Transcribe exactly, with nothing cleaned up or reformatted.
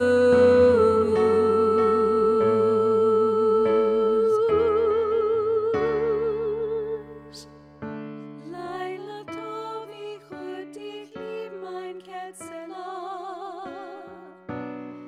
Leila Tor, wie rührt dich lieb, mein Kätzela.